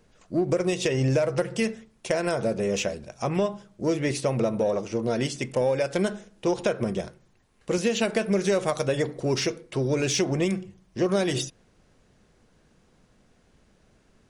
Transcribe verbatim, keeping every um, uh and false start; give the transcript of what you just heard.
U bir necha yillardirki Kanadada yashaydi, ammo O'zbekiston bilan bog'liq jurnalistik faoliyatini to'xtatmagan. Prezident Shavkat Mirziyoyev haqidagi qo'shiq tug'ilishi uning jurnalistik